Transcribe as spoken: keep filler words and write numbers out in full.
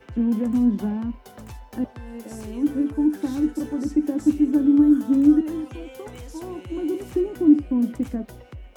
então de arranjar é, é, responsáveis para poder ficar com esses animaizinhos. Eu sou pouco, mas eu não tenho condições de ficar